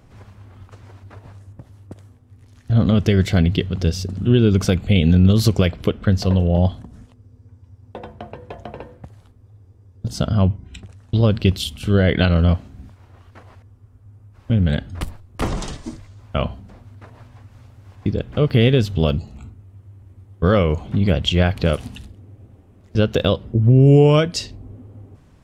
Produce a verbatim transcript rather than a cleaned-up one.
I don't know what they were trying to get with this. It really looks like paint, and then those look like footprints on the wall. That's not how blood gets dragged. I don't know. Wait a minute. Oh. See that? Okay, it is blood. Bro, you got jacked up. Is that the L? What?